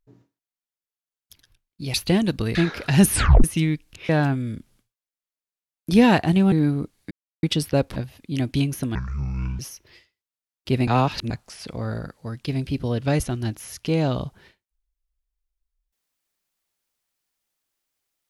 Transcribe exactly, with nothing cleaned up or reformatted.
yeah, understandably, I think as, as you, um, yeah, anyone who reaches that of, you know, being someone who's giving talks or or giving people advice on that scale,